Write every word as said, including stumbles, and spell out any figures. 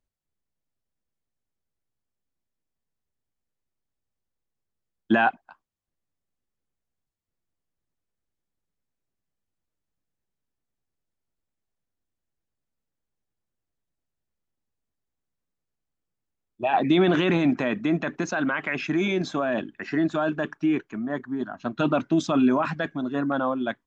لا. لا دي من غير هنتات، دي انت بتسأل معاك عشرين سؤال، عشرين سؤال ده كتير، كمية كبيرة عشان تقدر توصل لوحدك من غير ما انا اقول لك